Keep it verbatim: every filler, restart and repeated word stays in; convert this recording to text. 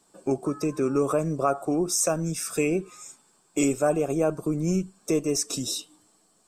aux côtés de Lorraine Bracco, Sami Frey et Valeria Bruni Tedeschi.